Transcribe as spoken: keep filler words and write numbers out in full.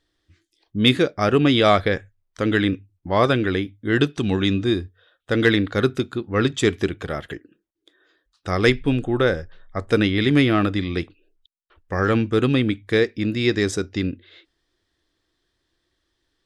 மிக அருமையாக தங்களின் வாதங்களை எடுத்து மொழிந்து தங்களின் கருத்துக்கு வலுச்சேர்த்திருக்கிறார்கள். தலைப்பும் கூட அத்தனை எளிமையானதில்லை. பழம்பெருமை மிக்க இந்திய தேசத்தின்